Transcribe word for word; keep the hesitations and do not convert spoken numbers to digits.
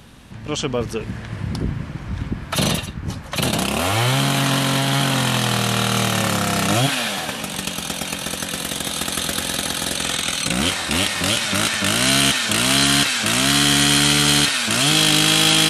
Proszę bardzo.